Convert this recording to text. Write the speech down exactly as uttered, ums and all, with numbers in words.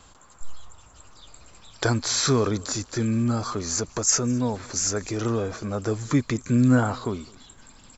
танцор, иди ты нахуй, за пацанов, за героев надо выпить нахуй.